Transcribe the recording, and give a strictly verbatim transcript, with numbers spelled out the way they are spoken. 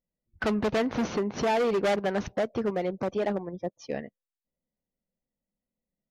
Competenze essenziali riguardano aspetti come l'empatia e la comunicazione.